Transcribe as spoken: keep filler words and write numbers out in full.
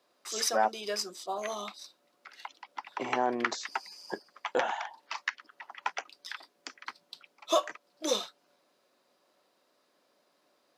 Please somebody doesn't fall off. And uh,